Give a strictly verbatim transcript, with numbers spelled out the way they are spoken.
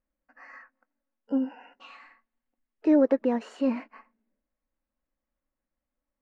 嗯，对我的表现。